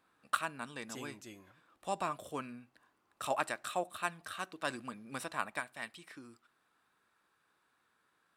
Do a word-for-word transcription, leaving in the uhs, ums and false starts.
ขั้นนั้นเลยนะเว้ยจริงๆเพราะบางคนเขาอาจจะเข้าขั้นฆ่าตัวตายหรือเหมือนเหมือนสถานการณ์แฟนพี่คือ